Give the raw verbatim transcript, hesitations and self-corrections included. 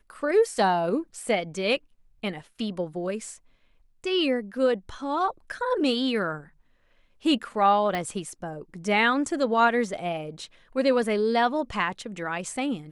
"Crusoe," said Dick, in a feeble voice, "dear good pup, come here." He crawled as he spoke down to the water's edge, where there was a level patch of dry sand.